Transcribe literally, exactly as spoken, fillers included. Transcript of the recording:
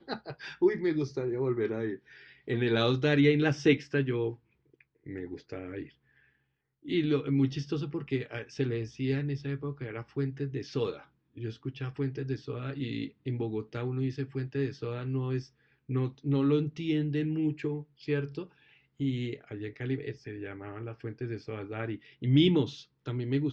Uy, me gustaría volver a ir. En helados Daria, en la sexta, yo me gustaba ir. Y lo, muy chistoso porque ah, se le decía en esa época era fuentes de soda. Yo escuchaba fuentes de soda y en Bogotá uno dice fuente de soda no es, no, no lo entienden mucho, ¿cierto? Y allá en Cali eh, se llamaban las fuentes de soda Dari. Y mimos, también me